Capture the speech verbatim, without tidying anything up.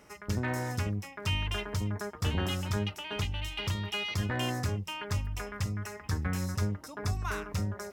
Sukuma.